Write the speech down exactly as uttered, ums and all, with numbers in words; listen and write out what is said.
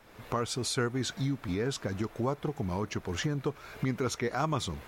Parcel Service U P S cayó cuatro coma ocho por ciento, mientras que Amazon